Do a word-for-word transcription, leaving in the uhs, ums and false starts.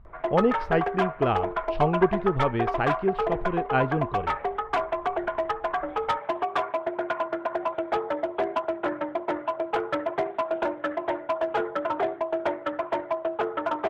অনেক cycling club সংগঠিতভাবে cycle সফরের আয়োজন করে।